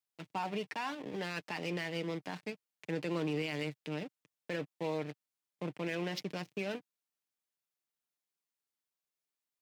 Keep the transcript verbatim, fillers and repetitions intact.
fábrica, una cadena de montaje, que no tengo ni idea de esto, ¿eh? Pero por, por poner una situación,